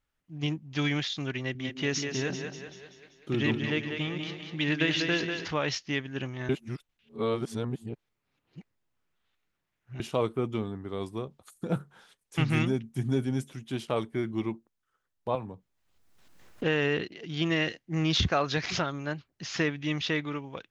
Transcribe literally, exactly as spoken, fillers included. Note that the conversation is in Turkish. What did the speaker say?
duymuşsundur yine B T S diye. Biri Blackpink, biri de işte Twice diyebilirim yani. Bir şarkılara dönelim biraz da. Dinle, dinlediğiniz Türkçe şarkı, grup var mı? Ee, yine niş kalacak tahminen. Sevdiğim şey grubu var.